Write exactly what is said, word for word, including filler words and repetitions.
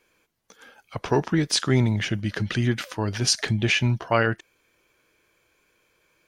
Appropriate screening should be completed for this condition prior to